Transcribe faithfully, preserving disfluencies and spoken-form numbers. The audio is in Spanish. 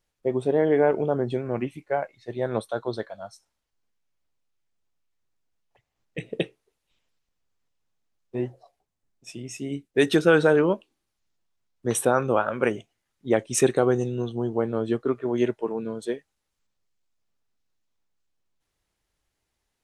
Me gustaría agregar una mención honorífica y serían los tacos de canasta. Sí, sí, sí. De hecho, ¿sabes algo? Me está dando hambre. Y aquí cerca venden unos muy buenos. Yo creo que voy a ir por unos, ¿eh?